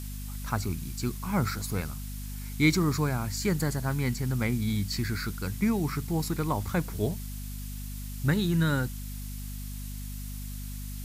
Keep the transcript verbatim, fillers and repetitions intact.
他就已经二十岁了。也就是说呀，现在在他面前的梅姨其实是个六十多岁的老太婆。梅姨呢